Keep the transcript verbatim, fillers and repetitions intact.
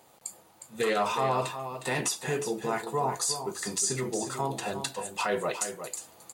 They are hard, dense purple-black rocks with considerable content of pyrite.